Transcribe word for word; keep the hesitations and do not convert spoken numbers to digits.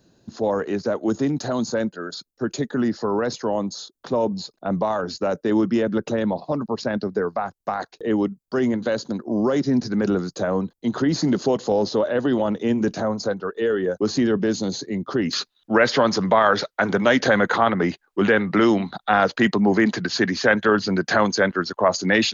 for is that within town centres, particularly for restaurants, clubs and bars, that they would be able to claim one hundred percent of their V A T back. It would bring investment right into the middle of the town, increasing the footfall so everyone in the town centre area will see their business increase. Restaurants and bars and the nighttime economy will then bloom as people move into the city centres and the town centres across the nation.